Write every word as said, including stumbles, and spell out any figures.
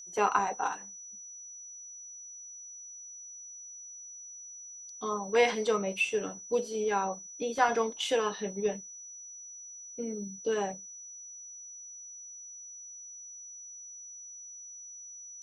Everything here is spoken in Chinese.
比较爱吧。嗯，我也很久没去了，估计要印象中去了很远。嗯，对。